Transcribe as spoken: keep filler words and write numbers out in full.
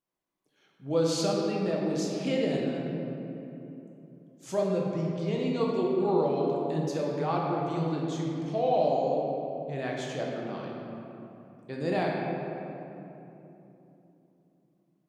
was something that was hidden from the beginning of the world until God revealed it to Paul in Acts chapter nine. And then